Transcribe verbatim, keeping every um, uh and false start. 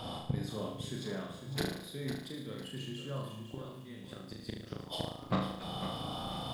没错，是这样，是这样，所以这个确实需要从多方面向进行转化。